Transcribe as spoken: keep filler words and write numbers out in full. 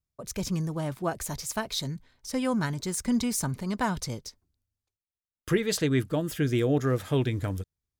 what's getting in the way of work satisfaction, so your managers can do something about it. Previously, we've gone through the order of holding conversations.